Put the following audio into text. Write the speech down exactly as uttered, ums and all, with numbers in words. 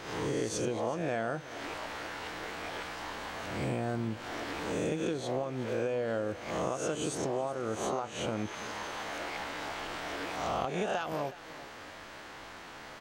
Is one there. And I think there's one there. Uh, that's just the water reflection. Uh, I'll get that one.